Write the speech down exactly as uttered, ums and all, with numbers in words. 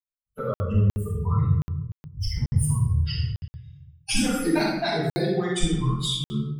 that are doing it for the money. It's kind of fun, actually. If they wait two months,